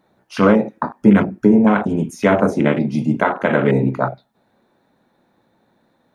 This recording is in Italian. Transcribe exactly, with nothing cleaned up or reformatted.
cioè appena appena iniziatasi la rigidità cadaverica.